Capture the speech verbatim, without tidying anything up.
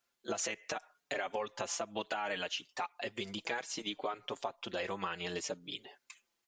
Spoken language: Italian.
La setta era volta a sabotare la città e vendicarsi di quanto fatto dai Romani alle Sabine.